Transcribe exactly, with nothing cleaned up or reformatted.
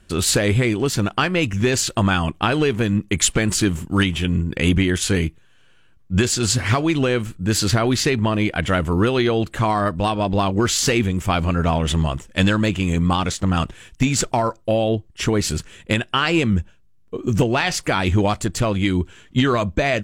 say, hey, listen, I make this amount. I live in expensive region A, B, or C. This is how we live. This is how we save money. I drive a really old car, blah, blah, blah. We're saving five hundred dollars a month, and they're making a modest amount. These are all choices. And I am the last guy who ought to tell you you're a bad